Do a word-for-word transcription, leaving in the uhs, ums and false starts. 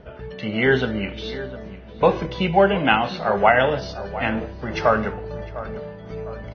to years of use. Both the keyboard and mouse are wireless and rechargeable.